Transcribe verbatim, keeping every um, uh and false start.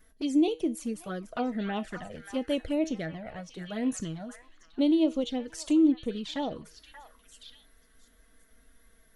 These naked sea slugs are hermaphrodites, yet they pair together, as do land snails, many of which have extremely pretty shells.